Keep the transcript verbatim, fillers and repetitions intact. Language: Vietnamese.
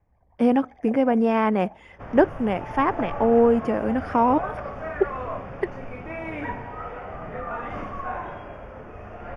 Ê, nó tiếng Tây Ban Nha nè, Đức nè, Pháp nè, ôi trời ơi nó khó.